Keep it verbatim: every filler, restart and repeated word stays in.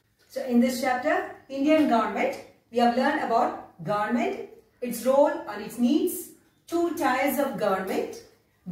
So in this chapter, Indian government, we have learned about government, its role and its needs, two tiers of government,